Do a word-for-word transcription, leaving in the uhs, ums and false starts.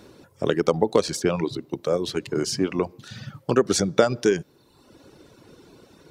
a la que tampoco asistieron los diputados, hay que decirlo, un representante